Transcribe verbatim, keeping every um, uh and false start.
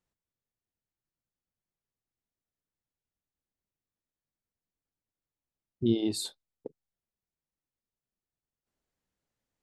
Isso.